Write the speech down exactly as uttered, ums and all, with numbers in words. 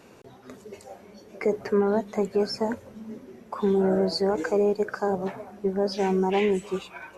bigatuma batageza ku muyobozi w'akarere kabo ibibazo bamaranye igihe